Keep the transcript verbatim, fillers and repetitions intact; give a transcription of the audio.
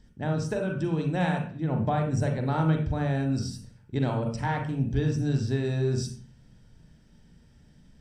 Now, instead of doing that, you know, Biden's economic plans, you know, attacking businesses,